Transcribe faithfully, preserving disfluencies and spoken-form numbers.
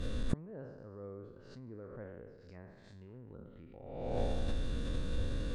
From this arose singular prejudice against New England people.